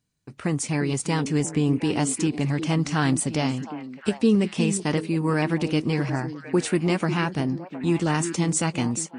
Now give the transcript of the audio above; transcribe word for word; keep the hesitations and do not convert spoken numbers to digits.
Prince Harry is down to his being B S deep in her ten times a day. It being the case that if you were ever to get near her, which would never happen, you'd last ten seconds.